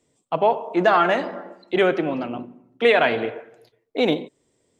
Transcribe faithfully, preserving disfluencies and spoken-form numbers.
അപ്പോൾ ഇതാണ് ഇരുപത്തിമൂന്നെണ്ണം. ക്ലിയർ ആയില്ലേ? ഇനി